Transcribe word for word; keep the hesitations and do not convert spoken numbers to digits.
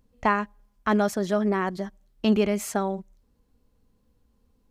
tá? A nossa jornada em direção